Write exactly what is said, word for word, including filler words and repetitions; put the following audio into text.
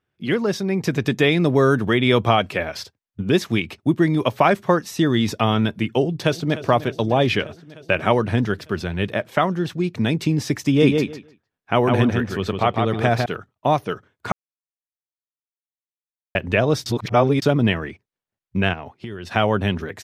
You're listening to the Today in the Word radio podcast. This week, we bring you a five-part series on the Old Testament, Old Testament prophet Elijah that Howard Hendricks presented at Founders Week nineteen sixty-eight. Howard, Howard Hendricks was a popular, was a popular pastor, author, at Dallas Valley Seminary. Now, here is Howard Hendricks.